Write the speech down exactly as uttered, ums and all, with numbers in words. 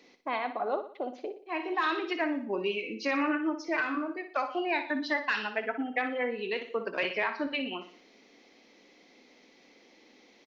হ্যাঁ, বলো, শুনছি। হ্যাঁ, কিন্তু আমি যেটা আমি বলি, যেমন হচ্ছে আমাদের তখনই একটা বিষয় কান্না পায় যখন এটা আমরা রিলেট করতে পারি যে আসলে মন